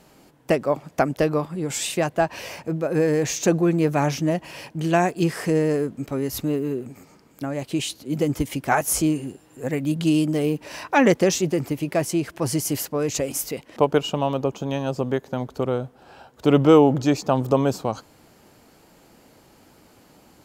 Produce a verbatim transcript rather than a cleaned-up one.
tego, tamtego już świata, szczególnie ważne dla ich, powiedzmy, no, jakiejś identyfikacji religijnej, ale też identyfikacji ich pozycji w społeczeństwie. Po pierwsze mamy do czynienia z obiektem, który, który był gdzieś tam w domysłach